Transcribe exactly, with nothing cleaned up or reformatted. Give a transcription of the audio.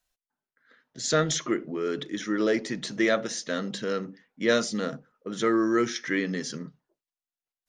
The Sanskrit word is related to the Avestan term "yasna" of Zoroastrianism.